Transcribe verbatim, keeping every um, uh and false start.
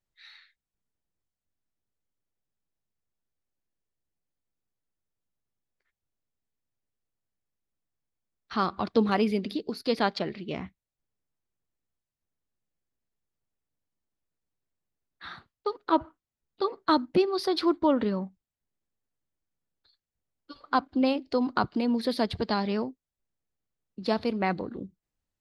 हाँ, और तुम्हारी जिंदगी उसके साथ चल रही है। तुम अब तुम अब भी मुझसे झूठ बोल रहे हो। तुम अपने तुम अपने मुंह से सच बता रहे हो या फिर मैं बोलूं?